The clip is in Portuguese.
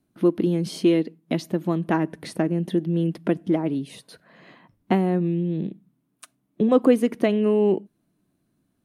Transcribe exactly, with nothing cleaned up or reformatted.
vou preencher esta vontade que está dentro de mim de partilhar isto. Um, uma coisa que tenho